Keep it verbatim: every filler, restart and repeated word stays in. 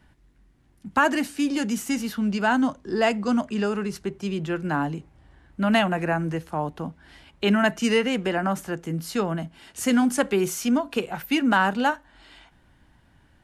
Padre e figlio distesi su un divano leggono i loro rispettivi giornali. Non è una grande foto e non attirerebbe la nostra attenzione se non sapessimo che a firmarla